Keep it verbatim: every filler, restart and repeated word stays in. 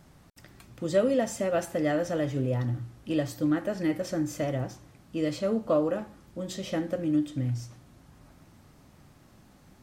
Poseu-hi les cebes tallades a la juliana i les tomates netes senceres i deixeu-ho coure uns seixanta minuts més.